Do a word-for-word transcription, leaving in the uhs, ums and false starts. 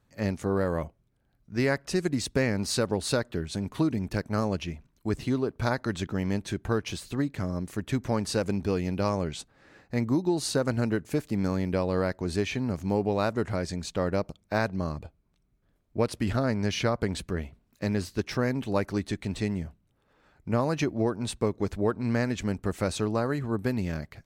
and Ferrero. The activity spans several sectors, including technology, with Hewlett-Packard's agreement to purchase three com for two point seven billion dollars, and Google's seven hundred fifty million dollars acquisition of mobile advertising startup AdMob. What's behind this shopping spree, and is the trend likely to continue? Knowledge at Wharton spoke with Wharton management professor Larry Rabiniak